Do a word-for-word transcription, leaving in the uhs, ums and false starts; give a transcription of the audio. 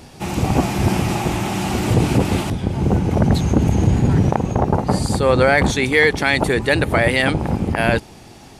So they're actually here trying to identify him as